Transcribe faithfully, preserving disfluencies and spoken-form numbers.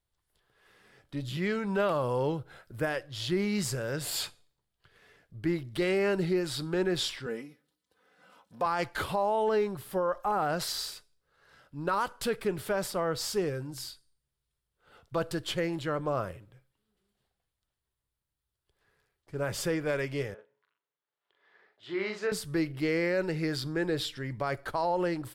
Did you know that Jesus began his ministry by calling for us not to confess our sins, but to change our mind? Can I say that again? Jesus began his ministry by calling